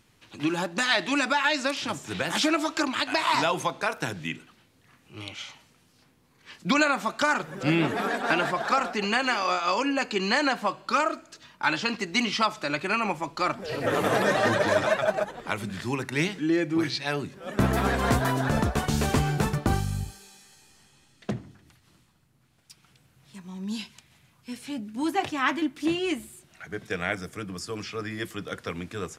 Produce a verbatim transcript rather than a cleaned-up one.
دول هات بقى، دول بقى عايز اشرب عشان افكر معاك بقى. لو فكرت هديلك. ماشي. دول انا فكرت. مم. انا فكرت ان انا اقول لك ان انا فكرت علشان تديني شفطه، لكن انا ما فكرتش. عارف اديتهولك ليه؟ ليه يا دول؟ وحش قوي. يا مامي افرد بوزك يا عادل بليز. حبيبتي انا عايز افرده بس هو مش راضي يفرد اكتر من كده.